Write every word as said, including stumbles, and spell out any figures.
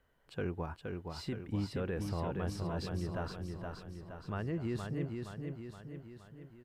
절과 절과 십이 절에서 말씀하십니다. 만일 예수님 예수님 예수님